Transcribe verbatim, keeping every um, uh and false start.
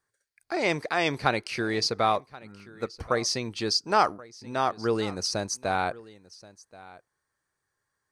I am I am kind of curious about the pricing, just not not really in the sense that